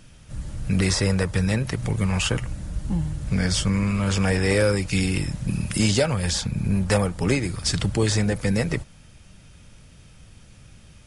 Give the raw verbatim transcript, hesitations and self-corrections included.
de ser independiente, ¿por qué no serlo? Uh-huh. Es, un, es una idea de que, y ya no es un tema político, si tú puedes ser independiente,